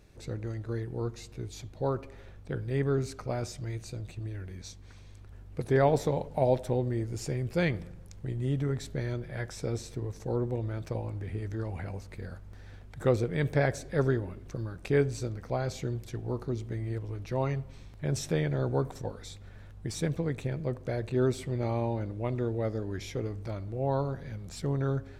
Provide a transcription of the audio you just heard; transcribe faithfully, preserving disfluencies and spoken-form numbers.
are doing great works to support their neighbors, classmates, and communities. But they also all told me the same thing. We need to expand access to affordable mental and behavioral health care because it impacts everyone, from our kids in the classroom to workers being able to join and stay in our workforce. We simply can't look back years from now and wonder whether we should have done more and sooner